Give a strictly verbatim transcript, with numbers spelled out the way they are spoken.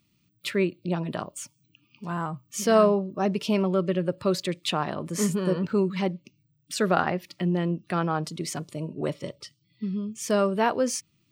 treat young adults. Wow. So yeah. I became a little bit of the poster child, this, mm-hmm. the, who had survived and then gone on to do something with it. Mm-hmm. So that was